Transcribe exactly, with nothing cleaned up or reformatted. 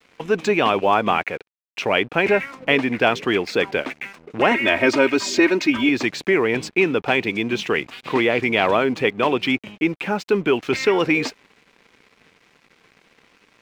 of the D I Y market, trade painter and industrial sector. Wagner has over seventy years experience in the painting industry, creating our own technology in custom-built facilities